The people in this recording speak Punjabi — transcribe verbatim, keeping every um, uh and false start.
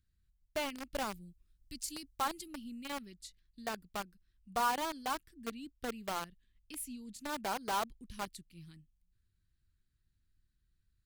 ਭੈਣੋ ਭਰਾਵੋ, ਪਿਛਲੇ ਪੰਜ ਮਹੀਨਿਆਂ ਵਿੱਚ ਲਗਭਗ ਬਾਰਾਂ ਲੱਖ ਗ਼ਰੀਬ ਪਰਿਵਾਰ ਇਸ ਯੋਜਨਾ ਦਾ ਲਾਭ ਉਠਾ ਚੁੱਕੇ ਹਨ।